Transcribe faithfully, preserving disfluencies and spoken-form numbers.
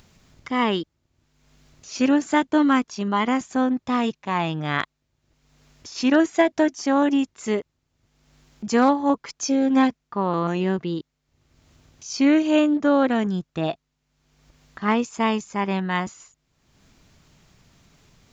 会、城里町マラソン大会が、城里町立城北中学校及び周辺道路にて開催されます。